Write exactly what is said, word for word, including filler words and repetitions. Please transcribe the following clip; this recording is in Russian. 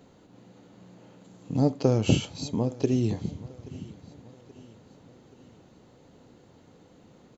наташ смотри